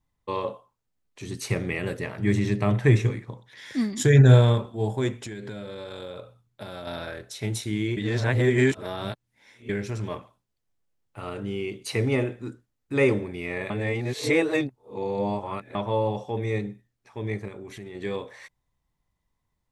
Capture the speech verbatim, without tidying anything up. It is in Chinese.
就是钱没了这样，尤其是当退休以后。嗯所以呢，我会觉得呃前期有些有些呃有人说什么呃你前面累五年，那先累我，然后后面后面可能五十年就